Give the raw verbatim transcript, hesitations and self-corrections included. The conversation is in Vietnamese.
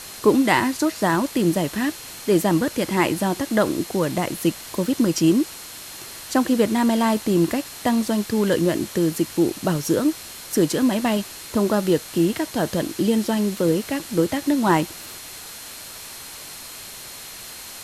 cũng đã rốt ráo tìm giải pháp để giảm bớt thiệt hại do tác động của đại dịch covid mười chín. Trong khi Vietnam Airlines tìm cách tăng doanh thu lợi nhuận từ dịch vụ bảo dưỡng, sửa chữa máy bay thông qua việc ký các thỏa thuận liên doanh với các đối tác nước ngoài,